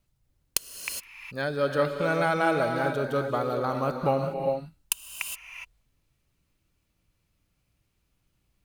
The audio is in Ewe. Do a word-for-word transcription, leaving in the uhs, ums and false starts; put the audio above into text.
Nyadzɔdzɔgblẽla la le nyadzɔdzɔgbalẽ la me kpɔm.